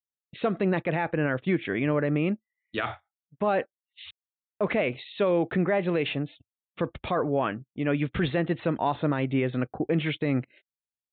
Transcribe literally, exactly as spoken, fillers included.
something that could happen in our future. You know what I mean? Yeah. But, okay, so congratulations for part one. You know, you've presented some awesome ideas and a cool, interesting